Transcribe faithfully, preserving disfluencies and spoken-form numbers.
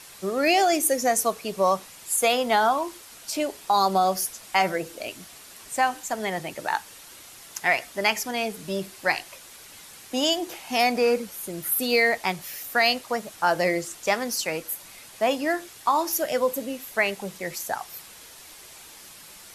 Really successful people say no to almost everything. So something to think about. All right, the next one is be frank. Being candid, sincere, and frank with others demonstrates that you're also able to be frank with yourself.